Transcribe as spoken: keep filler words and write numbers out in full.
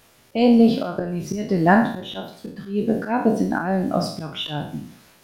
Ähnlich organisierte Landwirtschaftsbetriebe gab es in allen Ostblockstaaten.